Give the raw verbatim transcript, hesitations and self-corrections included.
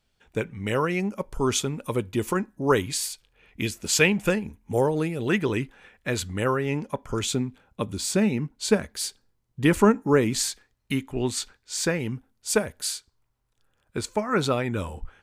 that marrying a person of a different race is the same thing, morally and legally, as marrying a person of the same sex. Different race equals same sex. As far as I know,